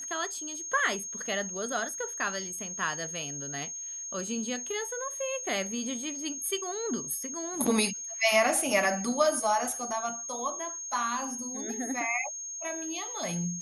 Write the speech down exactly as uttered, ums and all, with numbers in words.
que ela tinha de paz, porque era duas horas que eu ficava ali sentada vendo, né? Hoje em dia a criança não fica, é vídeo de vinte segundos, segundos. Comigo também era assim, era duas horas que eu dava toda a paz do universo para minha mãe.